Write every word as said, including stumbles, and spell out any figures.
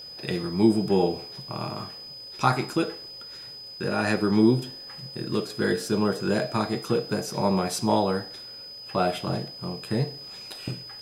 a removable uh, pocket clip that I have removed. It looks very similar to that pocket clip that's on my smaller flashlight. Okay,